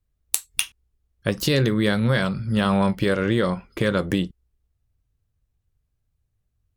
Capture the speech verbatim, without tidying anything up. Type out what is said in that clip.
Acel i wi angwen nyango wang pyera aryo kelo abic.